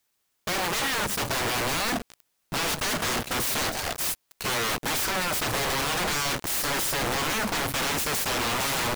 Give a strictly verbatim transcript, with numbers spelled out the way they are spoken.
عنوان سخنرانی هفته ارکسترات هست که ایشون سخنرانی در سه سومین کنفرانس سالانه